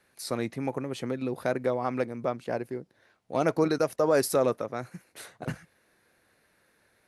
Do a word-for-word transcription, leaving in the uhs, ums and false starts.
صينيتين مكرونه بشاميل وخارجه وعامله جنبها مش عارف ايه، وانا كل ده في طبق السلطه، فاهم؟